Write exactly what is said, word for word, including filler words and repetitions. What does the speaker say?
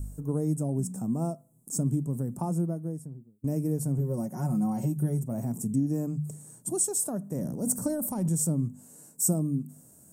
grades always come up. Some people are very positive about grades, some people are negative, some people are like, I don't know, I hate grades, but I have to do them. So let's just start there. Let's clarify just some some